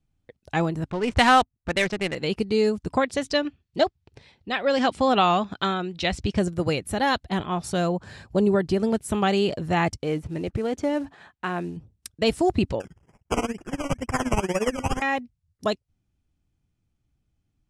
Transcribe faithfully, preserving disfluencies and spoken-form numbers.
I went to the police to help, but there was nothing that they could do. The court system, nope, not really helpful at all, um, just because of the way it's set up. And also, when you are dealing with somebody that is manipulative, um, they fool people. Even with the kind of lawyer that I had, like,